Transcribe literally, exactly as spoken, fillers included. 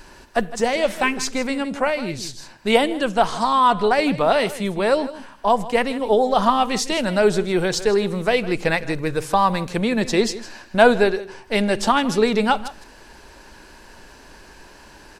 A day of thanksgiving and praise. The end of the hard labour, if you will, of getting all the harvest in. And those of you who are still even vaguely connected with the farming communities know that in the times leading up